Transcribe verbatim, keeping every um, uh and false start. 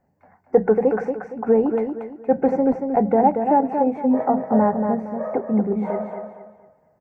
The prefix great represents a direct translation of madness to English.